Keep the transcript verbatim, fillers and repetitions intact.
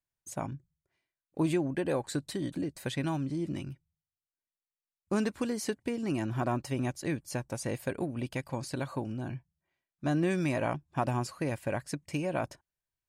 ensam och gjorde det också tydligt för sin omgivning. Under polisutbildningen hade han tvingats utsätta sig för olika konstellationer, men numera hade hans chefer accepterat